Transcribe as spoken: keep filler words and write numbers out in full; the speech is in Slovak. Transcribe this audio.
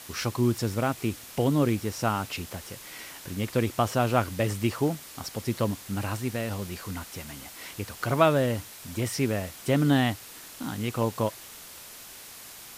už šokujúce zvraty, ponoríte sa a čítate. Pri niektorých pasážach bez dychu a s pocitom mrazivého dychu na temene. Je to krvavé, desivé, temné a niekoľko